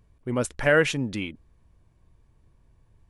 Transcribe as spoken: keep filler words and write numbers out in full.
We must perish indeed.